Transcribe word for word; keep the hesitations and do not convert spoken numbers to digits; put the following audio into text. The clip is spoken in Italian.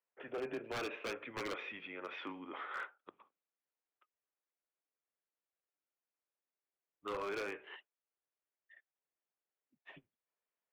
La partita del mare sta in prima classifica in assoluto. No, veramente.